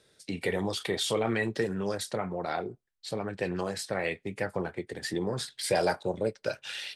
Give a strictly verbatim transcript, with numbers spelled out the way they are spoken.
y queremos que solamente nuestra moral, solamente nuestra ética con la que crecimos sea la correcta.